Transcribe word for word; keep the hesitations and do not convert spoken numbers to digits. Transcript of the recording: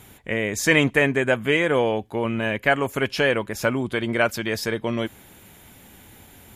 eh, se ne intende davvero con Carlo Freccero, che saluto e ringrazio di essere con noi.